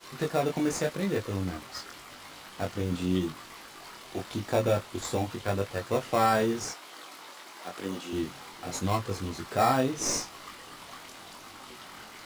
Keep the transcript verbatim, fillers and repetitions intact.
O teclado eu comecei a aprender, pelo menos. Aprendi o que cada, o som que cada tecla faz. Aprendi as notas musicais.